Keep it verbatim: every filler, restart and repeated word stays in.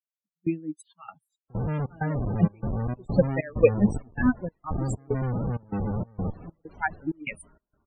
really tough. Uh, I think to sit there witnessing that was obviously a high for me.